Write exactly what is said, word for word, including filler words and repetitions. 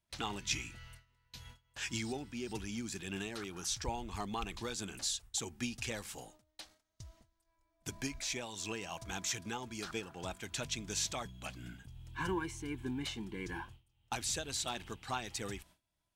Technology. You won't be able to use it in an area with strong harmonic resonance, so be careful. The Big Shell's layout map should now be available after touching the Start button. How do I save the mission data? I've set aside a proprietary